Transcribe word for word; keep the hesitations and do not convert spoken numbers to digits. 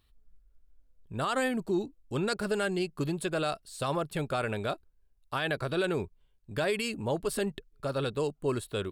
నారాయణ్కు ఉన్న కథనాన్ని కుదించగల సామర్థ్యం కారణంగా ఆయన కథలను గైడీ మౌపస్సంట్ కథలతో పోలుస్తారు.